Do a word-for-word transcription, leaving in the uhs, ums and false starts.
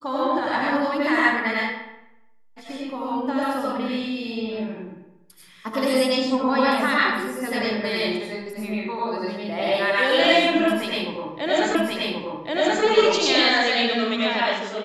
conta, é um documentário, né? Que conta sobre aquele acidente de Congonhas, sabe? Não sei se você lembra dele, de dois mil e pouco, dois mil e dez. Eu lembro. Eu não sabia, eu não sabia que tinha essa lenda no documentário.